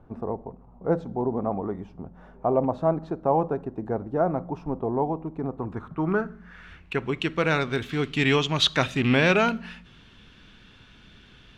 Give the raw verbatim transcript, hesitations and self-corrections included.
ανθρώπων. Έτσι μπορούμε να ομολογήσουμε. Αλλά μας άνοιξε τα ότα και την καρδιά να ακούσουμε το λόγο του και να τον δεχτούμε. Και από εκεί και πέρα, αδερφοί, ο Κύριος μας καθημέραν